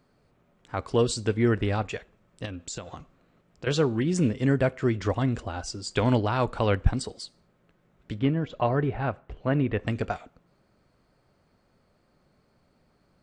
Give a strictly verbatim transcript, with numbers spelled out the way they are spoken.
How close is the viewer to the object? And so on. There's a reason the introductory drawing classes don't allow colored pencils. Beginners already have plenty to think about.